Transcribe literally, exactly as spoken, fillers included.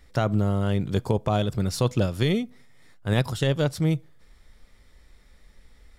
טאב ניין וקו-פיילוט מנסות להביא, אני רק חושב לעצמי,